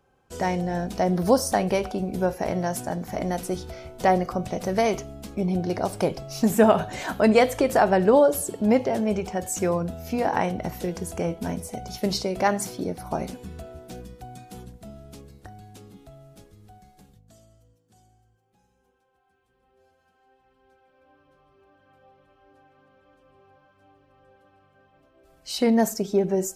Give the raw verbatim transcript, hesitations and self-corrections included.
deine, dein Bewusstsein Geld gegenüber veränderst, dann verändert sich deine komplette Welt im Hinblick auf Geld. So, und jetzt geht's aber los mit der Meditation für ein erfülltes Geld-Mindset. Ich wünsche dir ganz viel Freude. Schön, dass du hier bist